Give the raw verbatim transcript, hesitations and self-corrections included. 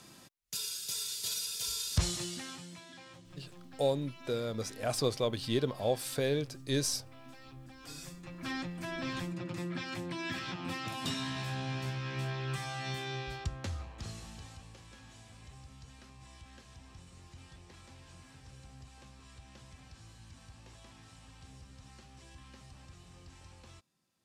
Und äh, das Erste, was, glaube ich, jedem auffällt, ist,